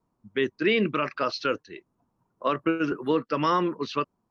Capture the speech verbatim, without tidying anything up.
बेहतरीन ब्रॉडकास्टर थे और फिर वो तमाम उस वक्त